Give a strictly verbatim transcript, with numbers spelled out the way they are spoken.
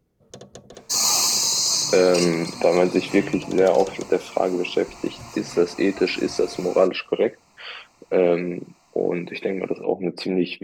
Ähm, weil man sich wirklich sehr oft mit der Frage beschäftigt, ist das ethisch, ist das moralisch korrekt? Ähm, und ich denke mal, das ist auch eine ziemlich